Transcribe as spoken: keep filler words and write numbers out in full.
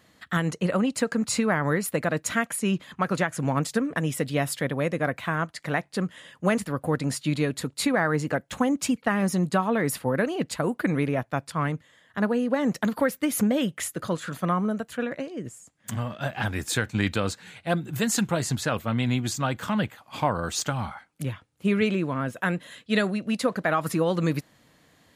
And it only took him two hours. They got a taxi. Michael Jackson wanted him, and he said yes straight away. They got a cab to collect him, went to the recording studio, took two hours. He got twenty thousand dollars for it. Only a token, really, at that time. And away he went. And of course, this makes the cultural phenomenon that Thriller is. Oh, and it certainly does. Um, Vincent Price himself, I mean, he was an iconic horror star. Yeah, he really was. And, you know, we, we talk about, obviously, all the movies